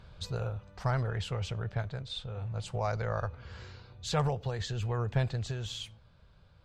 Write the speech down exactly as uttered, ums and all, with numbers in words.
It's the primary source of repentance. Uh, that's why there are several places where repentance is